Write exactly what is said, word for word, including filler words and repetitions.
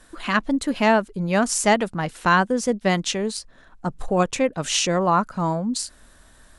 You happen to have in your set of My Father's Adventures a portrait of Sherlock Holmes?